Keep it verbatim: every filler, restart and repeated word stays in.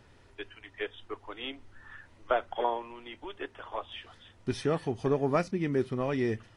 بتونیم حفظ بکنیم و قانونی بود اتخاذ شد. بسیار خوب، خدا قوت میگیم بهتون آقای